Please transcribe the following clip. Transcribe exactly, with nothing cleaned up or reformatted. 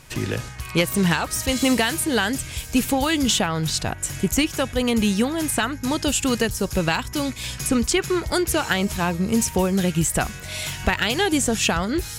Ziele. Jetzt im Herbst finden im ganzen Land die Fohlenschauen statt. Die Züchter bringen die Jungen samt Mutterstute zur Bewertung, zum Chippen und zur Eintragung ins Fohlenregister. Bei einer dieser Schauen